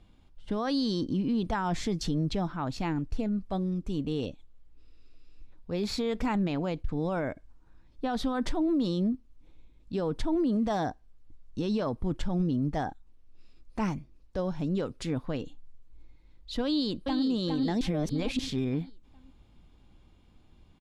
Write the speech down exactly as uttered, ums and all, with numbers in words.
所以一遇到事情就好像天崩地裂。为师看每位徒儿，要说聪明，有聪明的，也有不聪明的，但都很有智慧。所以当你能舍时，